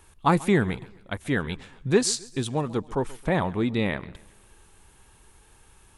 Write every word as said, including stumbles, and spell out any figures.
I fear me, I fear me, this is one of the profoundly damned.